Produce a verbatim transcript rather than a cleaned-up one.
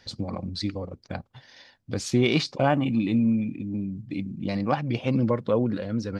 اسمه ولا موسيقى ولا بتاع. بس هي قشطه يعني ال... ال... ال... ال- يعني الواحد بيحن برضه اول ايام زمان.